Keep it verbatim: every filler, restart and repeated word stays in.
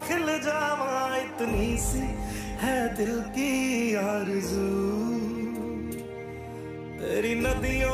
खिल जावा इतनी सी है दिल की आरज़ू तेरी नदियों